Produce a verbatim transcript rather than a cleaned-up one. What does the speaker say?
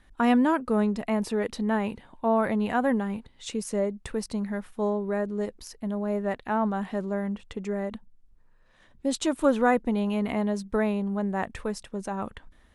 "I am not going to answer it tonight, or any other night," she said, twisting her full red lips in a way that Alma had learned to dread. Mischief was ripening in Anna's brain when that twist was out.